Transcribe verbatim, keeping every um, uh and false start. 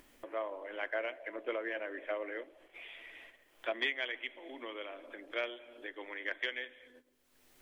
Dado en la cara, que no te lo habían avisado, Leo. También al equipo uno de la Central de Comunicaciones,